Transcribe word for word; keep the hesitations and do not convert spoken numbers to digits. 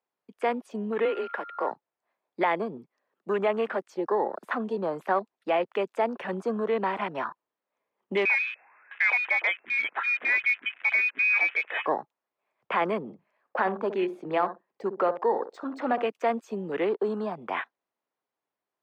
짠 직물을 일컫고 라는 문양이 거칠고 성기면서 얇게 짠 견직물을 말하며 느 고 다는 광택이 있으며 두껍고 촘촘하게 짠 직물을 의미한다.